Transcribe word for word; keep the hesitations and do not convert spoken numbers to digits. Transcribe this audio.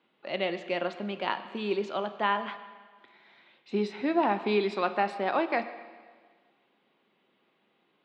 edelliskerrasta, mikä fiilis olla täällä? Siis hyvä fiilis olla tässä ja oikein